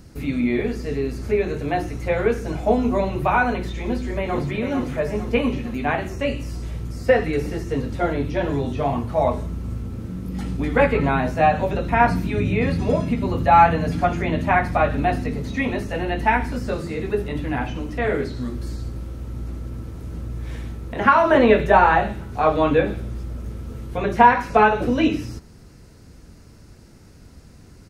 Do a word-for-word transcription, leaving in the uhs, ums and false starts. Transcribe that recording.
few years, it is clear that domestic terrorists and homegrown violent extremists remain a real and present danger to the United States, said the Assistant Attorney General John Carlin. We recognize that over the past few years, more people have died in this country in attacks by domestic extremists than in attacks associated with international terrorist groups. And how many have died, I wonder, from attacks by the police?